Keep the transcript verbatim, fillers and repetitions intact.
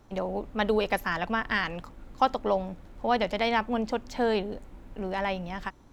เดี๋ยวมาดูเอกสารแล้วก็มาอ่านข้อตกลงเพราะว่าเดี๋ยวจะได้รับเงินชดเชยหรือหรืออะไรอย่างเงี้ยค่ะ